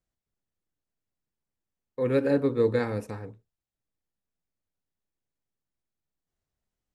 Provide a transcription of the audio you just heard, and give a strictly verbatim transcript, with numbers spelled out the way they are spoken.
والواد قلبه بيوجعه يا صاحبي.